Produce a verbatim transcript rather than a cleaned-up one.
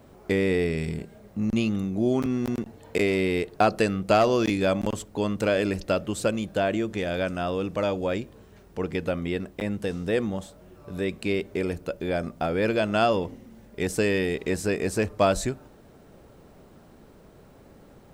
eh, ningún eh, atentado, digamos, contra el estatus sanitario que ha ganado el Paraguay, porque también entendemos de que el gan, haber ganado ese, ese, ese espacio